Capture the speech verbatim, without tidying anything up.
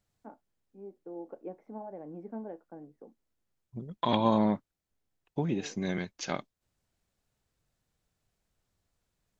あ、えっと、が屋久島までがにじかんぐらいかかるんですよ。ああ、遠いでそう、すね、めっちゃ。